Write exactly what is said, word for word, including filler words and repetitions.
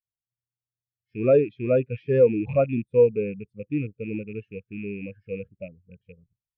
שאולי, שאולי קשה או מיוחד למצוא בצוותים, אז אתם לא מגלה שהוא אפילו משהו שהולך איתנו בהקשר הזה.